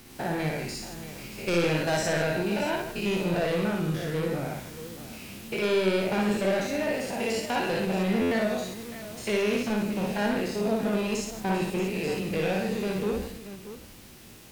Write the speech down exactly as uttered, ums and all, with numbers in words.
a més. El de ser gratuïta i intentarem amb rebre. Amb la celebració d'aquesta festa, l'Ajuntament de Vinaròs segueix manifestant el seu compromís amb les polítiques integrals de joventut